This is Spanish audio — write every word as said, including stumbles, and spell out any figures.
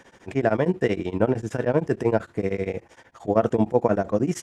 tranquilamente y no necesariamente tengas que jugarte un poco a la codicia